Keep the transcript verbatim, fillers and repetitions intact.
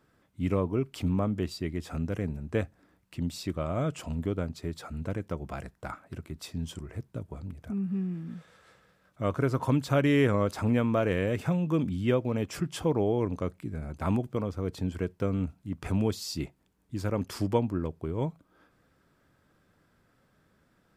일억을 김만배 씨에게 전달했는데 김 씨가 종교단체에 전달했다고 말했다. 이렇게 진술을 했다고 합니다. 어, 그래서 검찰이 어, 작년 말에 현금 이억 원의 출처로 그러니까 남욱 변호사가 진술했던 이 배모 씨, 이 사람 두 번 불렀고요.